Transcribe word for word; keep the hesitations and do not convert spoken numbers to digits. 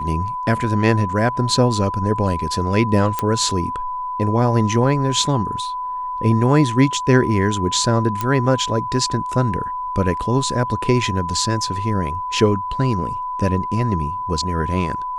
evening, after the men had wrapped themselves up in their blankets and laid down for a sleep, and while enjoying their slumbers, a noise reached their ears which sounded very much like distant thunder, but a close application of the sense of hearing showed plainly that an enemy was near at hand.